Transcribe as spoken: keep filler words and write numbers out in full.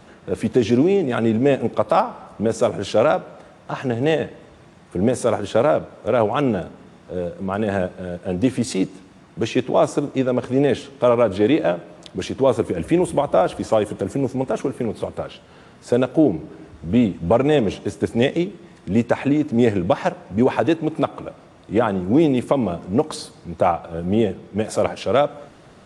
في تجروين يعني الماء انقطع، الماء صالح للشراب. احنا هنا في الماء صالح للشراب راهو عندنا معناها ان ديفيسيت باش يتواصل اذا ما خذيناش قرارات جريئه باش يتواصل في ألفين وسبعطاش في صيف ألفين وثمانطاش وألفين وتسعطاش. سنقوم ببرنامج استثنائي لتحليه مياه البحر بوحدات متنقله، يعني وين فما نقص نتاع مياه ماء صالح للشراب